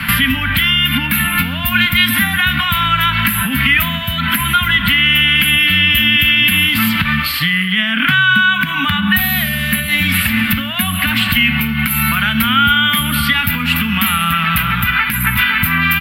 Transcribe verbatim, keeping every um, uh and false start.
Esse motivo vou lhe dizer agora o que outro não lhe diz. Se errar uma vez, dou castigo para não se acostumar.